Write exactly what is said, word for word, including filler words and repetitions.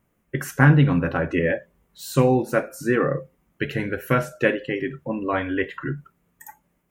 Expanding on that idea, Souls at Zero became the first dedicated online lit group.